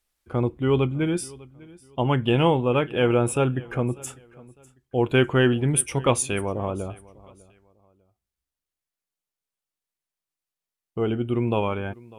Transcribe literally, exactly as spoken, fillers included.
kanıtlıyor olabiliriz. Ama genel olarak evrensel bir kanıt ortaya koyabildiğimiz çok az şey var hala. Böyle bir durum da var yani.